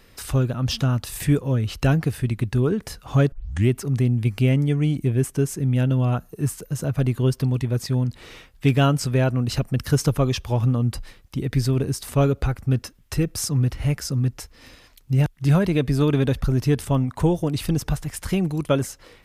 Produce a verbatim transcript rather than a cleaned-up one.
Folge am Start für euch. Danke für die Geduld. Heute geht es um den Veganuary. Ihr wisst es, im Januar ist es einfach die größte Motivation, vegan zu werden. Und ich habe mit Christopher gesprochen und die Episode ist vollgepackt mit Tipps und mit Hacks und mit, ja, die heutige Episode wird euch präsentiert von Koro und ich finde, es passt extrem gut, weil es